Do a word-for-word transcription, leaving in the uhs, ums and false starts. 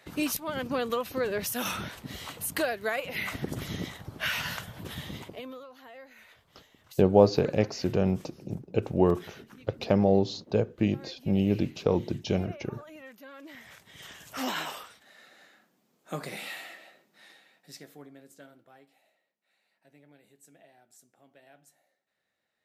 Each one I'm going a little further, so it's good, right? Aim a little higher. There was an accident at work. A camel stampede nearly killed the janitor. Okay, I just got forty minutes done on the bike. I think I'm gonna hit some abs, some pump abs.